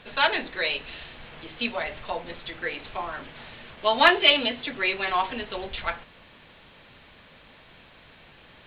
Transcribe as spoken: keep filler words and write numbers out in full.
The sun is gray. You see why it's called Mister Gray's farm. Well, one day Mister Gray went off in his old truck